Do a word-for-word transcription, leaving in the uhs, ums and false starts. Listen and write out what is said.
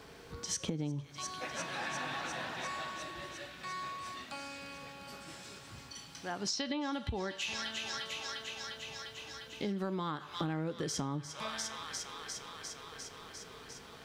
Just kidding. I was sitting on a porch in Vermont when I wrote this song.